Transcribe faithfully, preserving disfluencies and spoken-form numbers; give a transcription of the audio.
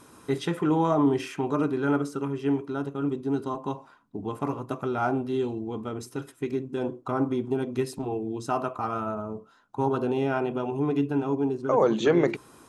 بقيت شايف اللي هو مش مجرد اللي انا بس اروح الجيم، لا ده كمان بيديني طاقه وبفرغ الطاقه اللي عندي وببقى مسترخي فيه جدا، وكمان بيبني لك جسم ويساعدك على قوه بدنيه، يعني بقى مهم جدا قوي بالنسبه لي هو الفتره الجيم دي.